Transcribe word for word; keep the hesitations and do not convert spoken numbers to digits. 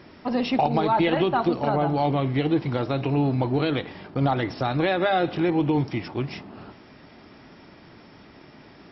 Ho mai pierdut, ho mai pierdut, fiindcă a stat unul Măgurele în Alexandria, avea celebrul domn Fișcuci.